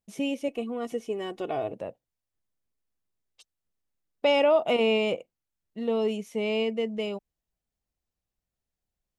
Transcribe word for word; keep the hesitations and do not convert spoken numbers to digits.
sí dice que es un asesinato, la verdad. Pero eh, lo dice desde...